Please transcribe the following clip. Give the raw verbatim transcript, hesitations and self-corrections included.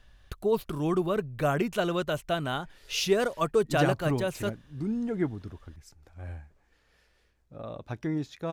Coast रोडवर गाडी चालवत असताना शेअर ऑटो चालकाच्या 스 눈여겨보도록 하겠습니다. 예. 어, 박경희 씨가